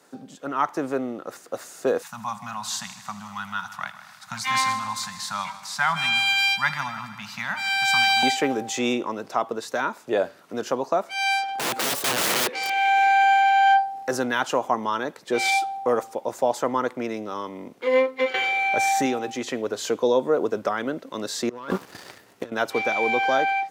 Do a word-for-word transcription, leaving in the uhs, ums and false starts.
an octave and a, a fifth above middle C, if I'm doing my math right. Because this is middle C. So sounding regular would be here, just on the E string, the G on the top of the staff, yeah, and the treble clef. As a natural harmonic, just or a, a false harmonic, meaning um, a C on the G string with a circle over it, with a diamond on the C line, and that's what that would look like.